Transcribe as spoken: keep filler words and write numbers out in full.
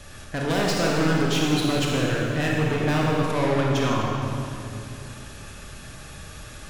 At last I learned that she was much better, and would be out on the following jaunt.